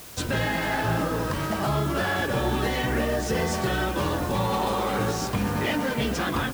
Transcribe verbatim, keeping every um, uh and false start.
Spell of that old irresistible force. In the meantime, I'm